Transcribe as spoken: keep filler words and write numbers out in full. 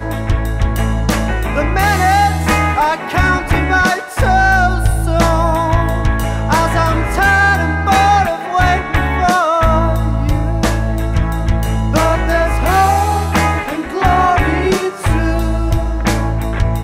The minutes are counting my toes soon, as I'm tired and bored of waiting for you. But there's hope and glory too.